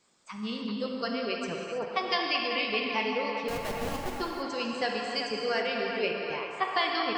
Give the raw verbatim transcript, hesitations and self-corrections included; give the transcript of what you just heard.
장애인 이동권을 외쳤고 한강대교를 맨 다리로 기어가도 교통보조인 서비스 제도화를 요구했다. 삭발도